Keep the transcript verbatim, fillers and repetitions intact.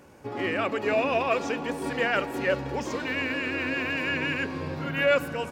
И обнявшись бессмертие ушли, трескал